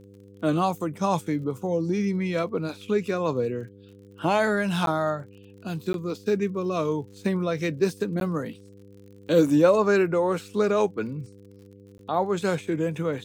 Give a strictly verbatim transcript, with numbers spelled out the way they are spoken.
and offered coffee before leading me up in a sleek elevator, higher and higher until the city below seemed like a distant memory. As the elevator door slid open, I was ushered into a